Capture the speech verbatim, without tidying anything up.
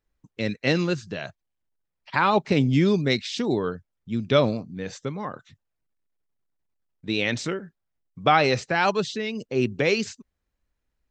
in endless death, how can you make sure you don't miss the mark? The answer, by establishing a base